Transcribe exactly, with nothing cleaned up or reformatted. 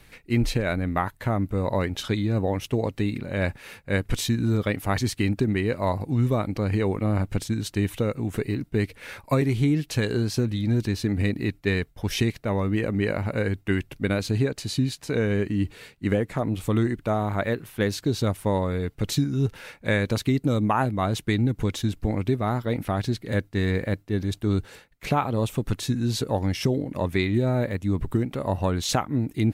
interne magtkampe og intriger, hvor en stor del af, af partiet rent faktisk endte med at udvandre herunder partiets stifter Uffe Elbæk. Og i det hele taget så lignede det simpelthen et øh, projekt, der var mere og mere øh, dødt. Men altså her til sidst øh, i, i valgkampens forløb, der har alt flasket sig for øh, partiet. Øh, der skete noget meget, meget spændende på et tidspunkt, og det var rent faktisk, at, øh, at det stod klart også for partiets organisation og vælgere, at de var begyndt at holde sammen